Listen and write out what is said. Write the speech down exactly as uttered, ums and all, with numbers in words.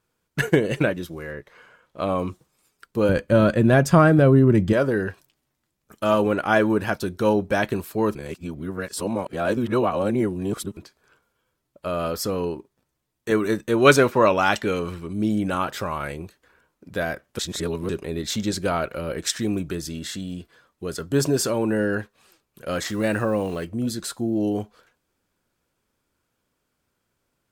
and I just wear it. Um, but uh, in that time that we were together, uh, when I would have to go back and forth, we were so much. Yeah, I do. I only new student. Uh, so it, it it wasn't for a lack of me not trying that she ended. She just got uh, extremely busy. She was a business owner. Uh, she ran her own like music school.